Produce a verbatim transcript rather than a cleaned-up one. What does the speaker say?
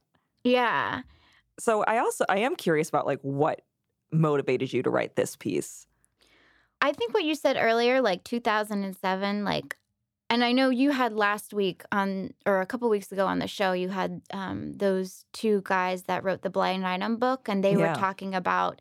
Yeah. So I also, I am curious about like what motivated you to write this piece. I think what you said earlier, like two thousand seven, like, and I know you had last week on, or a couple weeks ago on the show, you had um, those two guys that wrote the Blind Item book, and they yeah. were talking about